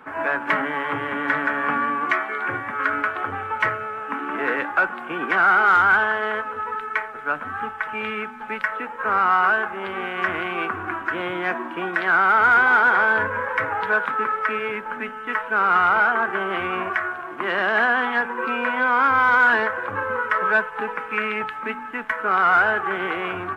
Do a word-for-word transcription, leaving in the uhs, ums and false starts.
करें ये अखियाँ रस की पिचकारें, ये अखियाँ रस की पिचकारें, ये अखियाँ रस की पिचकारें।